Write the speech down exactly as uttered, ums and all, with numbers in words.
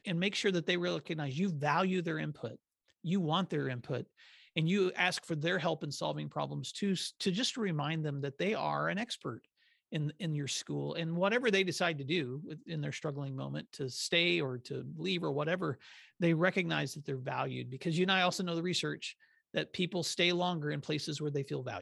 and make sure that they recognize you value their input. You want their input, and you ask for their help in solving problems too, to just remind them that they are an expert in, in your school, and whatever they decide to do in their struggling moment, to stay or to leave or whatever, they recognize that they're valued, because you and I also know the research that people stay longer in places where they feel valued.